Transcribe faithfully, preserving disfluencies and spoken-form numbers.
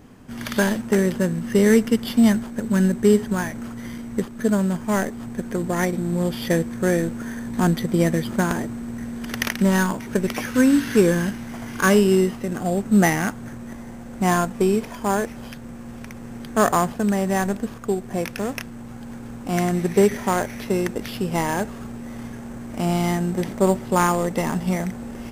but there is a very good chance that when the beeswax is put on the hearts that the writing will show through onto the other side. Now for the tree here, I used an old map. Now these hearts are also made out of the school paper, and the big heart too that she has, and this little flower down here.